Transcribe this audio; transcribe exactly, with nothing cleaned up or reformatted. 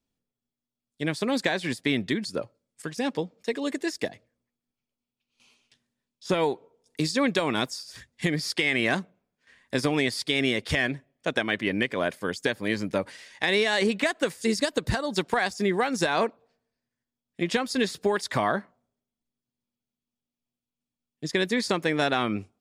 You know, sometimes guys are just being dudes, though. For example, take a look at this guy. So he's doing donuts in a Scania, as only a Scania can. Thought that might be a nickel at first. Definitely isn't, though. And he uh, he got the he's got the pedal depressed, and he runs out, and he jumps in his sports car. He's going to do something that um